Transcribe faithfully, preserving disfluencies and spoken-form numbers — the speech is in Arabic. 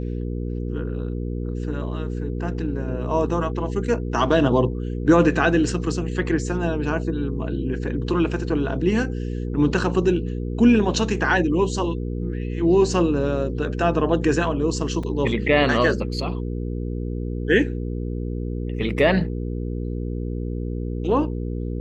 في في بتاعت ال- اه دوري ابطال افريقيا تعبانه برضه. بيقعد يتعادل صفر صفر. فاكر السنه مش عارف الم- اللي ف- البطوله اللي فاتت ولا اللي قبليها، المنتخب فضل كل الماتشات يتعادل ويوصل ويوصل آه، بتاع ضربات جزاء ولا يوصل شوط في اضافي الكان وهكذا. قصدك صح؟ ايه؟ في الكان. اه